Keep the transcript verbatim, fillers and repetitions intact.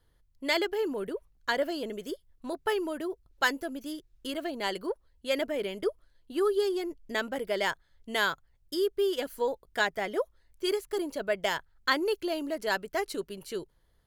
నలభై మూడు, అరవై ఎనిమిది, ముప్పై మూడు, పంతొమ్మిది, ఇరవై నాలుగు, ఎనభై రెండు, యుఏఎన్ నంబరు గల నా ఈపీఎఫ్ఓ ఖాతాలో తిరస్కరించబడ్డ అన్ని క్లెయిముల జాబితా చూపించు.